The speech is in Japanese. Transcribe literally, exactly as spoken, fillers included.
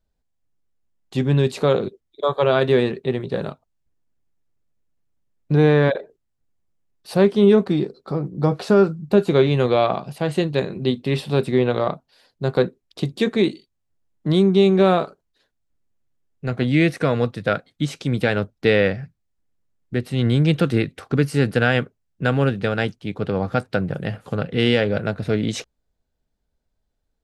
自分の内から、内側からアイデアを得る得るみたいな。で、最近よくか学者たちが言うのが、最先端で言ってる人たちが言うのが、なんか結局人間がなんか優越感を持ってた意識みたいのって、別に人間にとって特別じゃないなものではないっていうことが分かったんだよね。この エーアイ がなんかそういう意識